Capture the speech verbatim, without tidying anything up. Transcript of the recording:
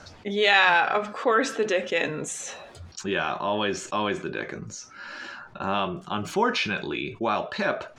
Yeah, of course the Dickens. Yeah, always, always the Dickens. Um, unfortunately, while Pip